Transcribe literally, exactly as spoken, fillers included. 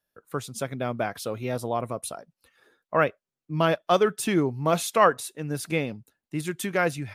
first and second down back. So he has a lot of upside. All right. My other two must starts in this game. These are two guys you